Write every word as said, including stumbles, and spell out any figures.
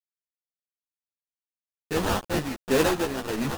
Escenas editoriales de la revista